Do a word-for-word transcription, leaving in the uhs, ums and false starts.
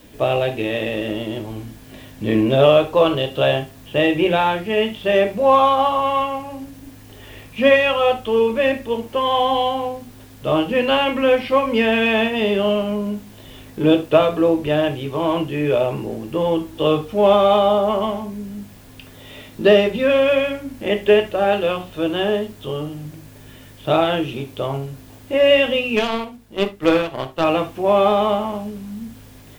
guerre. Nul ne reconnaîtrait ces villages et ces bois. J'ai retrouvé pourtant dans une humble chaumière le tableau bien vivant du hameau d'autrefois. Des vieux étaient à leurs fenêtres, s'agitant et riant et pleurant à la fois.